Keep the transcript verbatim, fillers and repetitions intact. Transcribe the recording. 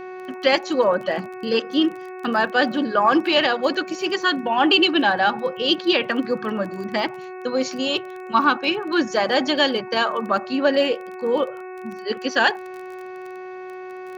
stretch हुआ होता है, लेकिन हमारे पास जो लॉन पेयर है वो तो किसी के साथ बॉन्ड ही नहीं बना रहा, वो एक ही एटम के ऊपर मौजूद है, तो वो इसलिए वहां पे वो ज्यादा जगह लेता है और बाकी वाले को के साथ